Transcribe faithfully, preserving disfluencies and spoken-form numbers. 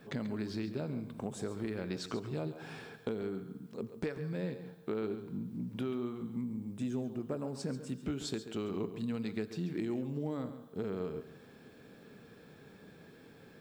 qu'un moléséidane conservé à l'Escorial euh, permet euh, de, disons, de balancer un petit peu cette euh, opinion négative et au moins euh,